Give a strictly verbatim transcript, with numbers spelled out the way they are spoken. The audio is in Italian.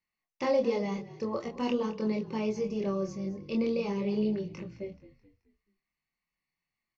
Tale dialetto è parlato nel paese di Rosen e nelle aree limitrofe.